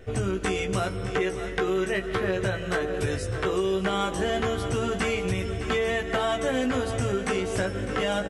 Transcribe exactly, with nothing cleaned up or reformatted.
സ്തുതി മധ്യത്തു രക്ഷ തന്ന ക്രിസ്തുനാഥനു സ്തുതി, നിത്യതാതനു സ്തുതി, സത്യ